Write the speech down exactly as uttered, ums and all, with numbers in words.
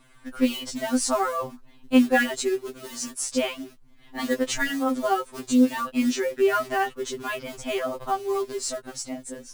Create no sorrow, ingratitude would lose its sting, and the betrayal of love would do no injury beyond that which it might entail upon worldly circumstances.